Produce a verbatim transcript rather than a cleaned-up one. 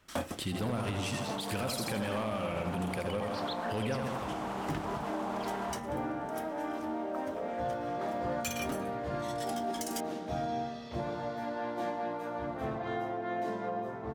qui est dans la régie, qui grâce aux caméras de nos cadreurs, regarde.